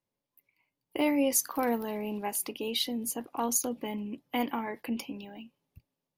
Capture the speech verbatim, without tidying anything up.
Various corollary investigations have also been and are continuing.